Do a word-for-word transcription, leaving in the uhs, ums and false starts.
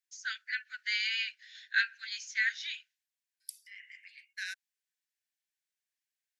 para poder a polícia agir.